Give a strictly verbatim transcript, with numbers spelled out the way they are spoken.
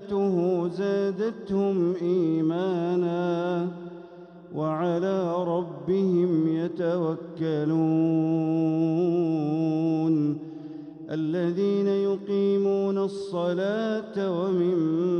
زادتهم إيمانا وعلى ربهم يتوكلون الذين يقيمون الصلاة ومما